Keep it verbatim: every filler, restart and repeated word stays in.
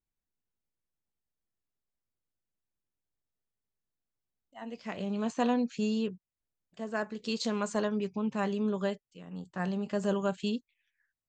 عندك حق، يعني مثلا في كذا ابلكيشن مثلا بيكون تعليم لغات، يعني تعلمي كذا لغة فيه.